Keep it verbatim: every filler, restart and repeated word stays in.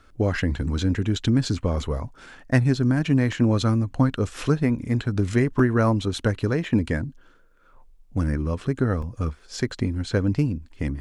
Washington was introduced to Missus Boswell, and his imagination was on the point of flitting into the vapory realms of speculation again, when a lovely girl of sixteen or seventeen came